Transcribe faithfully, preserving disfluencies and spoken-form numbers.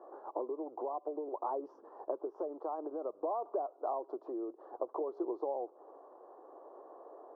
a little drop, a little ice at the same time. And then above that altitude, of course, it was all